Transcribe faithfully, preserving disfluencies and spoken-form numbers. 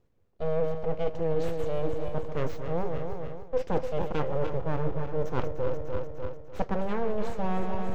W drugiej części podcastu puszczacie fragment koncertu. Zapomniało mi się